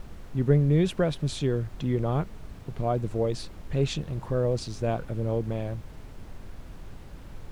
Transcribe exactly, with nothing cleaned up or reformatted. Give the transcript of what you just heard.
"You bring news for us, monsieur, do you not?" replied the voice, patient and querulous as that of an old man.